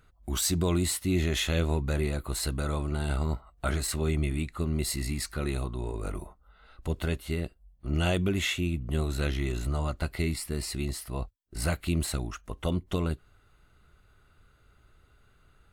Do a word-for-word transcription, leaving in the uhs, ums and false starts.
Už si bol istý, že šéf ho berie ako seberovného a že svojimi výkonmi si získal jeho dôveru. Po tretie, v najbližších dňoch zažije znova také isté svinstvo, za kým sa už po tomto lete